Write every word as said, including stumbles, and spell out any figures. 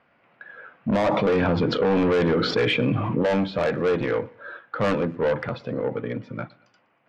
Martley has its own radio station, Longside Radio, currently broadcasting over the internet.